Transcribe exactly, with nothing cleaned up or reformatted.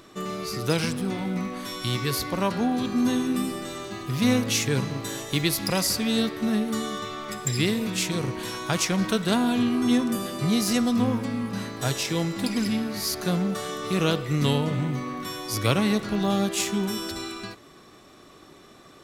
С дождем и беспробудный вечер, и беспросветный вечер, о чем-то дальнем, неземном, о чем-то близком и родном, сгорая, плачут